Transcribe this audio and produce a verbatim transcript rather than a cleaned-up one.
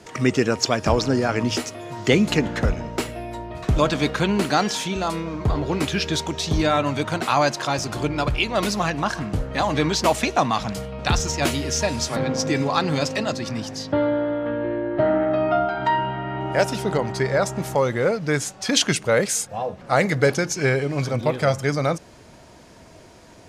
Mitte der zweitausender Jahre nicht denken können. Leute, wir können ganz viel am, am runden Tisch diskutieren und wir können Arbeitskreise gründen, aber irgendwann müssen wir halt machen. Ja, und wir müssen auch Fehler machen. Das ist ja die Essenz, weil wenn du es dir nur anhörst, ändert sich nichts. Herzlich willkommen zur ersten Folge des Tischgesprächs, wow. eingebettet äh, in unseren Podcast Resonanz.